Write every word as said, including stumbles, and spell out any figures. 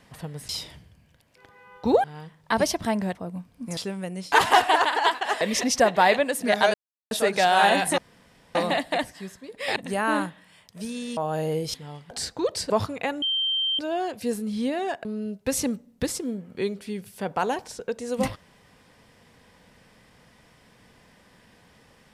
Vermisse ich. Gut, ja. Aber ich habe reingehört, Folge. Ja. Schlimm, wenn nicht. Wenn ich nicht dabei bin, ist mir ja, alles egal. So. So. Excuse me? Ja, wie euch. Gut, Wochenende. Wir sind hier ein bisschen, bisschen irgendwie verballert diese Woche.